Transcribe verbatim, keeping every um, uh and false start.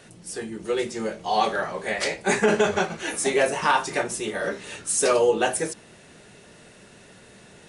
So you really do it all, girl, okay? So you guys have to come see her. So let's get